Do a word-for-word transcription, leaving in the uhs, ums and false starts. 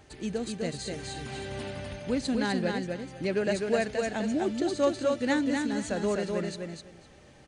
y dos, y dos tercios. tercios. Wilson, Wilson Álvarez, Álvarez le abrió las, le abrió puertas, las puertas a muchos, a muchos otros grandes lanzadores venezolanos.